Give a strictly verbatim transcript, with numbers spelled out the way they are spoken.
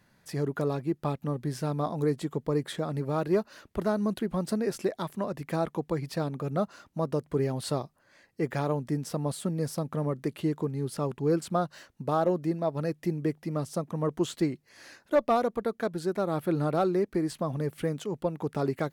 विद्यार्थीहरूका लागि पार्टनर भिसामा अङ्ग्रेजीको परीक्षा अनिवार्य। प्रधानमन्त्री भन्छन् यसले आफ्नो अधिकारको पहिचान गर्न मद्दत पुर्याउँछ। एघारौं दिनसम्म शून्य संक्रमण देखिएको न्यू साउथ वेल्समा बाह्रौं दिनमा भने तीन व्यक्तिमा संक्रमण पुष्टि। र बाह्र पटकका विजेता राफेल नडालले पेरिसमा हुने फ्रेन्च ओपनको तालिका